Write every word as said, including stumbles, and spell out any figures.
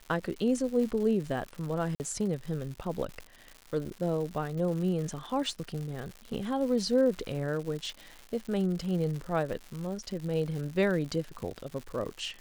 I could easily believe that from what I had seen of him in public, for though by no means a harsh-looking man, he had a reserved air which, if maintained in private, must have made him very difficult of approach.